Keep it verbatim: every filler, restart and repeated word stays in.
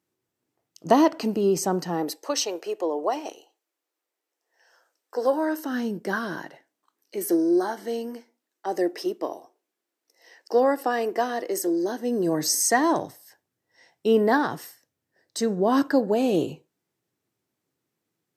that can be sometimes pushing people away. Glorifying God is loving other people. Glorifying God is loving yourself enough to walk away